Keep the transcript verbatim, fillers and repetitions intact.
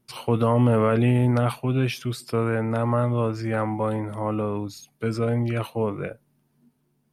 خدامه، ولی نه خودش دوست داره نه من راضیم با این حال و روز. بذارین یه خورده